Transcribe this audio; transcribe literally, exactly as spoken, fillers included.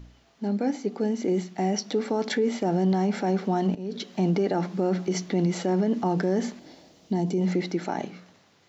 Number sequence is S two four three seven nine five one H and date of birth is twenty-seventh August nineteen fifty-five.